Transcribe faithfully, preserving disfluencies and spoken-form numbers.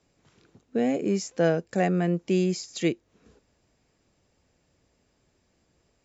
where is the Clementi Street